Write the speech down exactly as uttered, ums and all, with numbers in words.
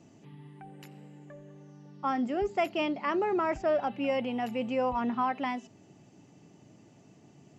On June second, Amber Marcel appeared in a video on Heartland's